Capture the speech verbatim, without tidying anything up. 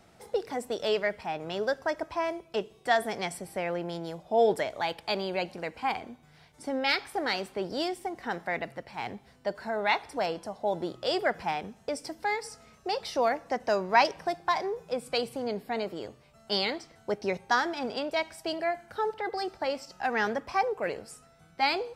Just because the Aver pen may look like a pen, it doesn't necessarily mean you hold it like any regular pen. To maximize the use and comfort of the pen, the correct way to hold the Aver pen is to first make sure that the right click button is facing in front of you and with your thumb and index finger comfortably placed around the pen grooves. Then